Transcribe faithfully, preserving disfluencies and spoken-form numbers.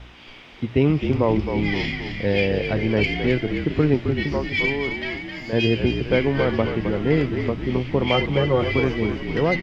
que tem um timbalzinho é, ali na esquerda, porque, por exemplo, um timbal de dois, né, de repente você pega uma bateria mesmo, só que num formato menor, por exemplo. Eu acho